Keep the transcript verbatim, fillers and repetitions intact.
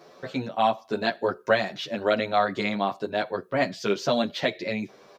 working off the network branch and running our game off the network branch. So if someone checked any